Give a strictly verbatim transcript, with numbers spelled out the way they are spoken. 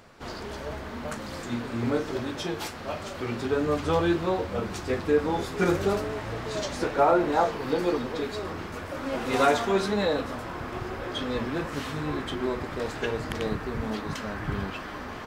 И, има и преди, че строителен надзор е идвал, архитект е идвал сутринта, всички са казали, няма проблеми, работете. И знаеш какво е извинението? Че не е билет предвидили, че било така стара сградата и много да стане нещо.